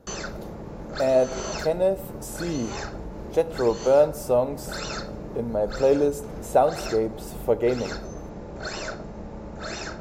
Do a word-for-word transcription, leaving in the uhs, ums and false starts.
Add Kenneth C. Jethro Burns songs in my playlist Soundscapes for Gaming.